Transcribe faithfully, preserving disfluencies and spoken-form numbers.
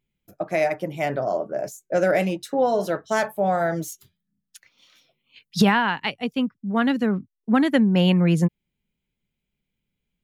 okay, I can handle all of this? Are there any tools or platforms? Yeah, I, I think one of the one of the main reasons